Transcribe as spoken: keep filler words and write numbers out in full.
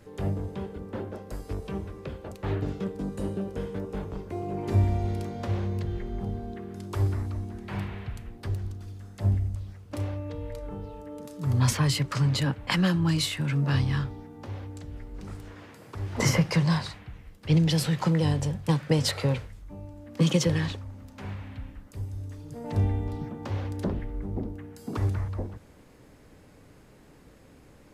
Masaj yapılınca hemen mayışıyorum ben ya. Teşekkürler. Benim biraz uykum geldi. Yatmaya çıkıyorum. İyi geceler.